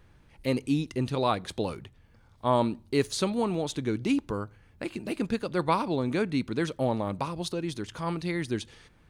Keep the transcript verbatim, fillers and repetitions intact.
and eat until I explode. Um, if someone wants to go deeper, they can they can pick up their Bible and go deeper. There's online Bible studies, there's commentaries, there's